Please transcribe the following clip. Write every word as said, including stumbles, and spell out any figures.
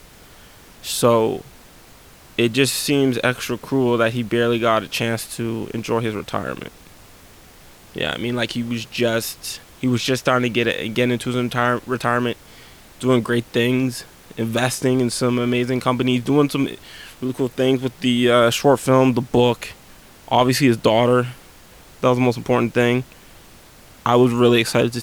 So it just seems extra cruel that he barely got a chance to enjoy his retirement. Yeah, I mean, like he was just he was just starting to get it, get into his entire retirement, doing great things, investing in some amazing companies, doing some really cool things with the uh, short film, the book, obviously his daughter. That was the most important thing. I was really excited to